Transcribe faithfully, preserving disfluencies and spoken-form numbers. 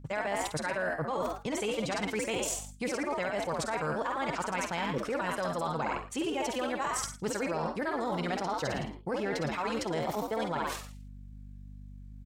therapist, prescriber, or both in a safe and judgment-free space. Your Cerebral therapist or prescriber will outline a customized plan with clear milestones along the way, so you can get to feeling your best. With Cerebral, you're not alone in your mental health journey. We're here to empower you to live a fulfilling life.